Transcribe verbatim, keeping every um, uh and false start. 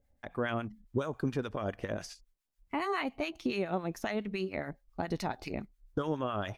background. Welcome to the podcast. Hi, thank you. I'm excited to be here. Glad to talk to you. So am I.